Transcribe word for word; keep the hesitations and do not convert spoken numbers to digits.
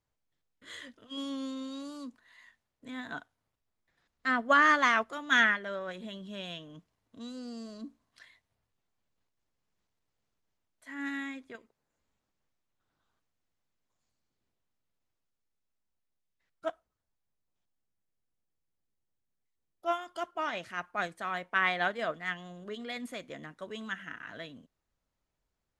อืมเนี่ยอ่ะว่าแล้วก็มาเลยเฮงเฮงอืมใช่เดี๋ยวก็ ก็ก็ปล่อยค่ะปล่อยจอยไปแล้วเดี๋ยวนางวิ่งเล่นเสร็จเดี๋ยวนางก็วิ่งมาหาอะไรอย่างงี้